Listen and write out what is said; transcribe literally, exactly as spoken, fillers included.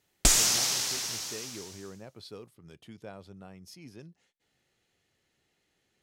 Christmas Day, you'll hear an episode from the two thousand nine season